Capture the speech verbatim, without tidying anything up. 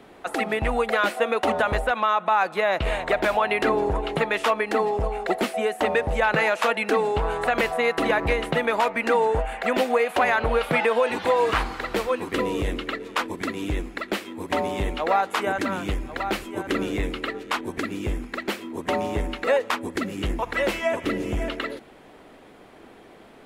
See me new when you say me kuta me say my bag, yeah. Get me money no, say me show me no. Ukusi say me piano you shoddy no. Say me say it against me hobby no. You move way fire no way free the Holy Ghost. The Holy Ghost. Obiniem, obiniem, awatiana, obiniem, obiniem, obiniem, obiniem, obiniem, obiniem.